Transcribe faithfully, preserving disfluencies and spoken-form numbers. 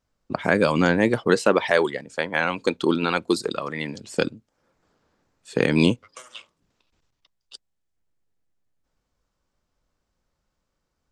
حاجة أو إن أنا ناجح ولسه باحاول يعني فاهم، يعني أنا ممكن تقول إن أنا الجزء الأولاني من الفيلم، فاهمني؟